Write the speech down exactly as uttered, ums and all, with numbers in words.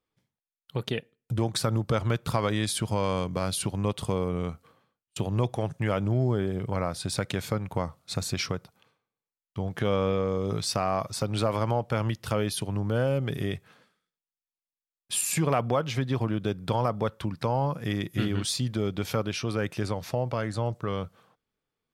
Ok. Donc, ça nous permet de travailler sur, euh, bah, sur, notre, euh, sur nos contenus à nous. Et voilà, c'est ça qui est fun, quoi. Ça, c'est chouette. Donc, euh, ça, ça nous a vraiment permis de travailler sur nous-mêmes et sur la boîte, je vais dire, au lieu d'être dans la boîte tout le temps et, et mm-hmm. aussi de, de faire des choses avec les enfants, par exemple.